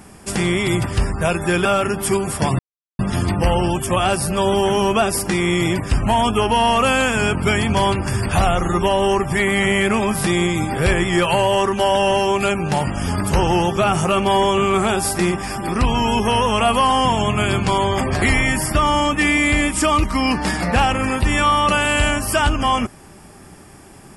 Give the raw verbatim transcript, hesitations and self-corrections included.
در دل هر طوفان با تو از نو بستیم ما دوباره پیمان، هر بار پیروزی ای آرمان ما، تو قهرمان هستی روح و روان ما. ایستادی چون کو در دیار سلمان.